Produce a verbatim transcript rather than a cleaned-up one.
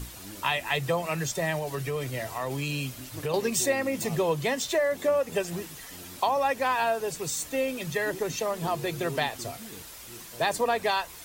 I, I don't understand what we're doing here. Are we building Sammy to go against Jericho? Because we, all I got out of this was Sting and Jericho showing how big their bats are. That's what I got.